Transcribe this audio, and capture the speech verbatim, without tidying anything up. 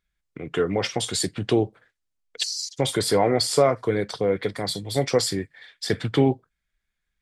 Donc, euh, moi, je pense que c'est plutôt, je pense que c'est vraiment ça, connaître euh, quelqu'un à cent pour cent, tu vois, c'est, c'est plutôt